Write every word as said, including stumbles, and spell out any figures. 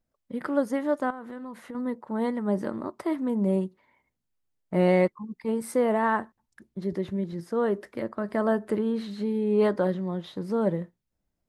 Inclusive, eu tava vendo um filme com ele, mas eu não terminei. É Com Quem Será, de dois mil e dezoito, que é com aquela atriz de Edward Mãos de Tesoura.